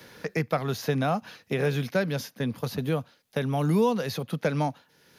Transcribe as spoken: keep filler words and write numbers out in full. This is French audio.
et par le Sénat. Et résultat, eh bien, c'était une procédure tellement lourde et surtout tellement